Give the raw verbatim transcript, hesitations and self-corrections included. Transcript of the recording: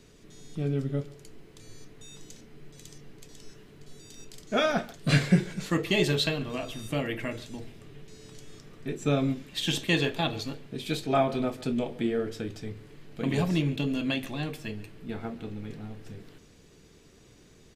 Yeah, there we go. Ah! For a piezo sounder, that's very creditable. It's um. It's just a piezo pad, isn't it? It's just loud enough to not be irritating. But and we yes. haven't even done the make loud thing. Yeah, I haven't done the make loud thing.